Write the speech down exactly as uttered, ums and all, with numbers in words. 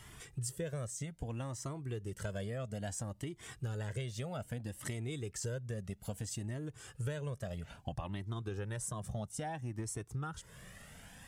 différenciée pour l'ensemble des travailleurs de la santé dans la région afin de freiner l'exode des professionnels vers l'Ontario. On parle maintenant de Jeunesse sans frontières et de cette marche